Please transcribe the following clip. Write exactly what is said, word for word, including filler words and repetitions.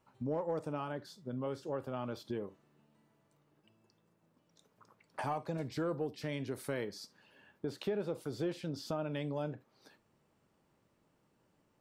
more orthodontics than most orthodontists do. How can a gerbil change a face? This kid is a physician's son in England.